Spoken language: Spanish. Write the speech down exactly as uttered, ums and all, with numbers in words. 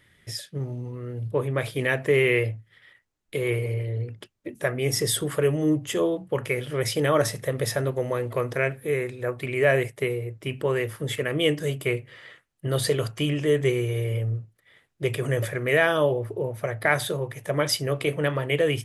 Es un- vos imaginate, eh, que también se sufre mucho porque recién ahora se está empezando como a encontrar eh, la utilidad de este tipo de funcionamientos y que no se los tilde de, de que es una enfermedad o, o fracaso o que está mal, sino que es una manera distinta